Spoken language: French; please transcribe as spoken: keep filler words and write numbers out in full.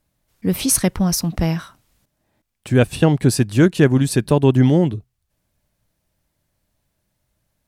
Le fils répond à son père. « Tu affirmes que c'est Dieu qui a voulu cet ordre du monde ?